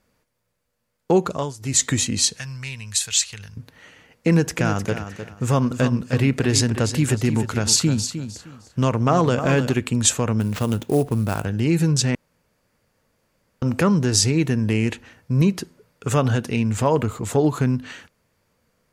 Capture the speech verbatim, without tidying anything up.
Ook als discussies en meningsverschillen in het kader van een representatieve democratie normale uitdrukkingsvormen van het openbare leven zijn, dan kan de zedenleer niet van het eenvoudig volgen